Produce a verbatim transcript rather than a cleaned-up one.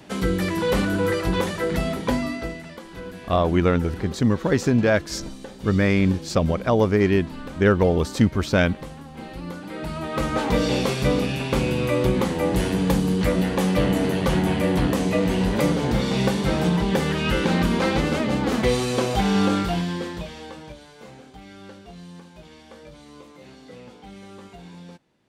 Uh, we learned that the consumer price index remained somewhat elevated. Their goal was two percent.